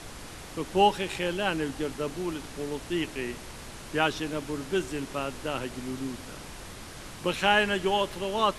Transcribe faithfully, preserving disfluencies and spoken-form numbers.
فكوخي خيلان الجردبول البوليطيقي بياشنا بربز الباداها جلولوتا بخاينة جو أطروات